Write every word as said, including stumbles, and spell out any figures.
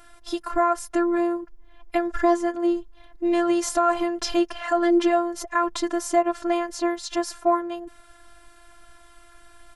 He crossed the room, and presently Millie saw him take Helen Jones out to the set of lancers just forming.